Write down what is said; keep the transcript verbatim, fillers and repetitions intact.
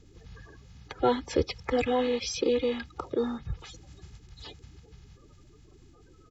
двадцать вторая серия клон.